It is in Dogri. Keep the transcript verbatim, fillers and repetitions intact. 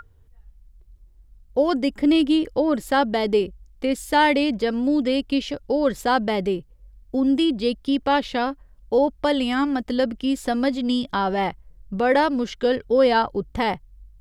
ओह् दिक्खने गी होर स्हाबै दे ते साढ़े जम्मू दे किश होर स्हाबै दे उं'दी जेह्की भाशा ओह् भलेआं मतलब कि समझ नी आवै बड़ा मुश्कल होएआ उत्थै